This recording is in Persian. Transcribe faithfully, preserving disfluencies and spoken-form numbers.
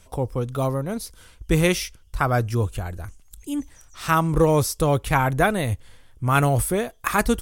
Corporate Governance بهش توجه کردن. این همراستا کردن منافع حتی تو